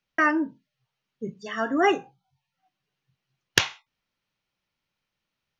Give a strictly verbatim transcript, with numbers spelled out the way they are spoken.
ดังหยุดยาวด้วย